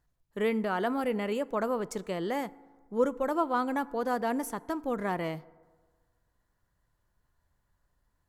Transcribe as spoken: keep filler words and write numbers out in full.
ரெண்டு அலமாரி நிறைய புடவை வச்சிருக்கேல்ல, ஒரு புடவை வாங்கினா போதாதான்னு சத்தம் போடுறாரே.